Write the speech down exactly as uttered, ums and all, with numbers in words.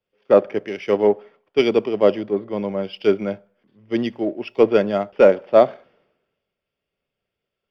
klatkę piersiową, który doprowadził do zgonu mężczyzny w wyniku uszkodzenia serca.